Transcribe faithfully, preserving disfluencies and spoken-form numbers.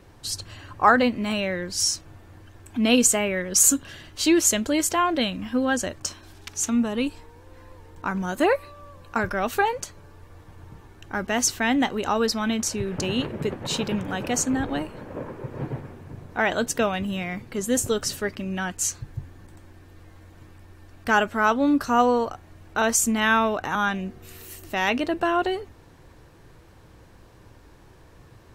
ardent nayers, naysayers. She was simply astounding. Who was it? Somebody? Our mother? Our girlfriend? Our best friend that we always wanted to date, but she didn't like us in that way? Alright, let's go in here, because this looks freaking nuts. Got a problem? Call us now on faggot about it?